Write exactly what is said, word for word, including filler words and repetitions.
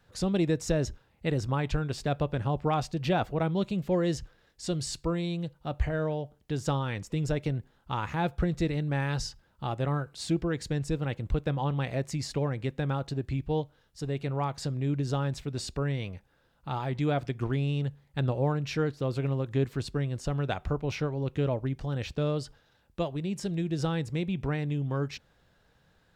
Somebody that says, it is my turn to step up and help Rasta Jeff. What I'm looking for is some spring apparel designs, things I can uh, have printed en masse uh, that aren't super expensive, and I can put them on my Etsy store and get them out to the people so they can rock some new designs for the spring. Uh, I do have the green and the orange shirts. Those are going to look good for spring and summer. That purple shirt will look good. I'll replenish those. But we need some new designs, maybe brand new merch.